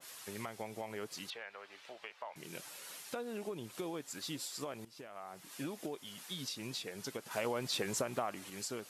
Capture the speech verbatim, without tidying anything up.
已经卖光光了，有几千人都已经付费报名了。但是如果你各位仔细算一下啊，如果以疫情前这个台湾前三大旅行社